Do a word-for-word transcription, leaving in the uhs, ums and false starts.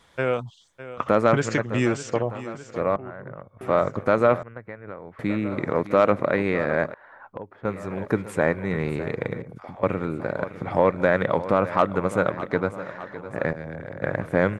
ايوه. كنت عايز اعرف ريسك منك كبير الصراحة. بصراحة يعني آه. فكنت عايز اعرف منك يعني لو في لو تعرف اي اوبشنز ممكن تساعدني في حوار ال- في الحوار ده يعني، او تعرف حد مثلا قبل كده آه، فاهم